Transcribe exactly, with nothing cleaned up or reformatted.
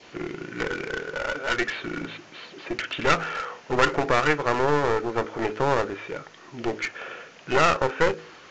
euh, avec ce, cet outil-là, on va le comparer vraiment euh, dans un premier temps à un V C A. Donc là, en fait,